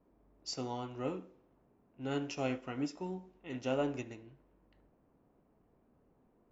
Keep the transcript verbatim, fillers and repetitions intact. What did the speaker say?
Ceylon Road NAN Chiau Primary School and Jalan Geneng